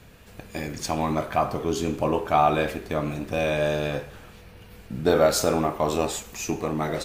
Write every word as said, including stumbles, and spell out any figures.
E, diciamo il mercato così un po' locale effettivamente deve essere una cosa super mega